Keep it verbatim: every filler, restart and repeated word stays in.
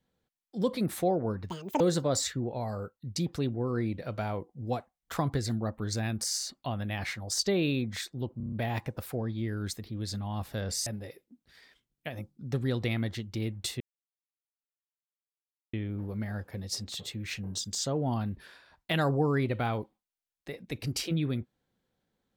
Looking forward, those of us who are deeply worried about what Trumpism represents on the national stage, look back at the four years that he was in office and the, I think the real damage it did to, to America and its institutions and so on, and are worried about the, the continuing